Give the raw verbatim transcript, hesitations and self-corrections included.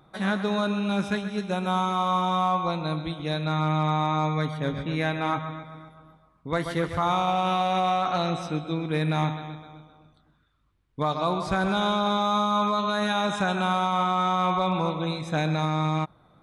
أشهد أن سيدنا ونبينا وشفيعنا وشفاء صدورنا وغوثنا وغياثنا ومغيثنا